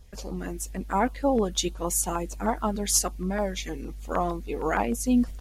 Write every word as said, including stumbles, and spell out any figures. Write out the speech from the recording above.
Settlements and archaeological sites are under submersion from the rising